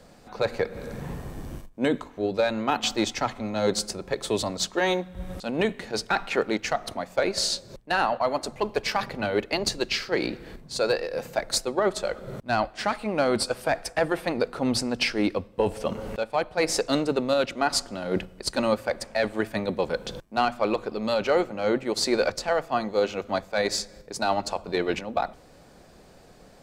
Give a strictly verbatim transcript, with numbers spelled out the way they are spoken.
Click it. Nuke will then match these tracking nodes to the pixels on the screen. So Nuke has accurately tracked my face. Now I want to plug the tracker node into the tree so that it affects the roto. Now, tracking nodes affect everything that comes in the tree above them. So if I place it under the merge mask node, it's going to affect everything above it. Now if I look at the merge over node, you'll see that a terrifying version of my face is now on top of the original back.